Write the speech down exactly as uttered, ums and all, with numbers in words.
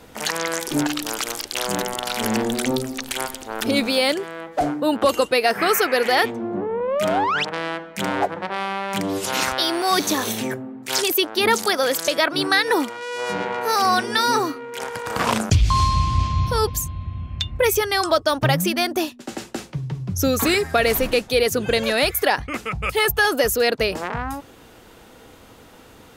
¿Y bien? Un poco pegajoso, ¿verdad? Y mucho. Ni siquiera puedo despegar mi mano. ¡Oh, no! ¡Ups! Presioné un botón por accidente. Susie, parece que quieres un premio extra. Estás de suerte.